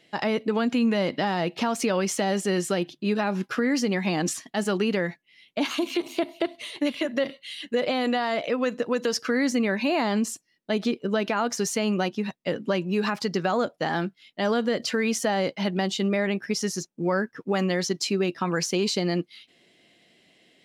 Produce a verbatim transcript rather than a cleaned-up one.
I, the one thing that uh, Kelsey always says is like, you have careers in your hands as a leader. the, the, and uh, it, with with those careers in your hands, like like Alex was saying, like you like you have to develop them. And I love that Teresa had mentioned merit increases work when there's a two-way conversation. And